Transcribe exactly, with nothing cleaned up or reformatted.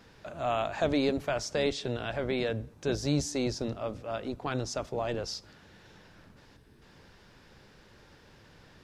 uh, heavy infestation, a heavy uh, disease season of uh, equine encephalitis.